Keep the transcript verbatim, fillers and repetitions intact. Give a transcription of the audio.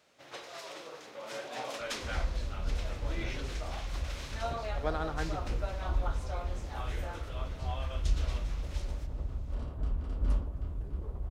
ولا انا عندي